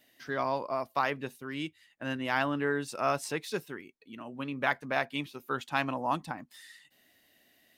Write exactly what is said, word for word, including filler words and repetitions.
Montreal uh, five to three, and then the Islanders uh, six to three. You know, winning back to back games for the first time in a long time.